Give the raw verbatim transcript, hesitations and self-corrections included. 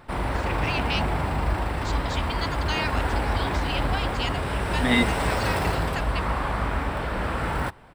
اي حاجه عشان هم شايفين ان انا بضيع وقتي وخلاص. هي هوايتي انا بحبها. ماشي.